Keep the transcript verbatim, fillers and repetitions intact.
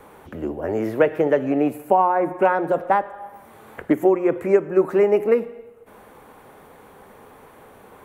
blue. And it is reckoned that you need five grams of that before you appear blue clinically.